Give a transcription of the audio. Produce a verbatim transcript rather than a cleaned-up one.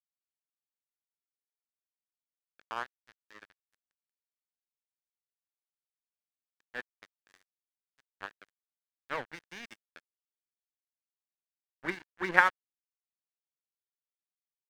No, we need each other. We we have